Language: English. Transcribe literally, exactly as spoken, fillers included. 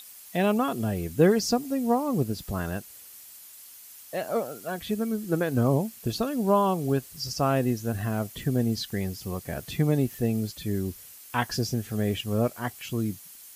And I'm not naive. There is something wrong with this planet. Uh, actually, let me, let me no. There's something wrong with societies that have too many screens to look at, too many things to access information without actually